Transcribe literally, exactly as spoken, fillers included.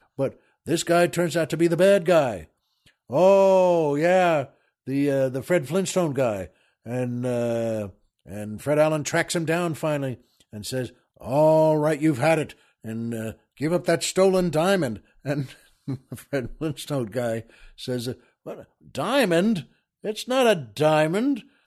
but this guy turns out to be the bad guy. Oh, yeah, the uh, the Fred Flintstone guy. And uh, and Fred Allen tracks him down finally and says, all right, you've had it, and uh, give up that stolen diamond. And the Fred Flintstone guy says, what, diamond? It's not a diamond.